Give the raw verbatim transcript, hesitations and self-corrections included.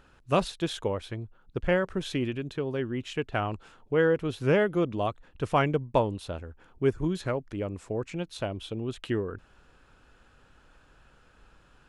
Thus discoursing, the pair proceeded until they reached a town where it was their good luck to find a bone setter, with whose help the unfortunate Samson was cured.